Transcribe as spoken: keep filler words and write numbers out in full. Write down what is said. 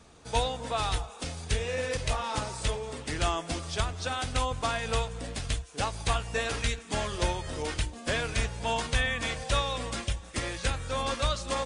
Bomba. ¿Qué pasó? Y la muchacha no bailó, la falta de ritmo loco, el ritmo menito, que ya todos lo